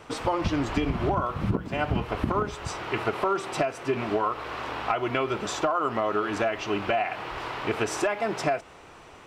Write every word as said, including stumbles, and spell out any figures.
those functions didn't work, for example, if the first if the first test didn't work, I would know that the starter motor is actually bad. If the second test